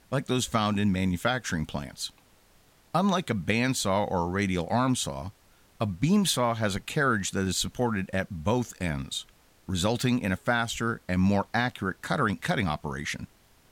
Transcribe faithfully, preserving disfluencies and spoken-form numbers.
like those found in manufacturing plants. Unlike a bandsaw or a radial arm saw, a beam saw has a carriage that is supported at both ends, resulting in a faster and more accurate cutting, cutting operation.